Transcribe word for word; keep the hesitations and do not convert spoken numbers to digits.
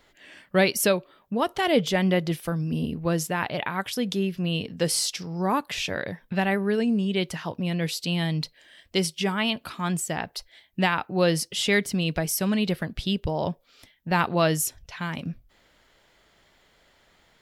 Right. So what that agenda did for me was that it actually gave me the structure that I really needed to help me understand this giant concept that was shared to me by so many different people, that was time.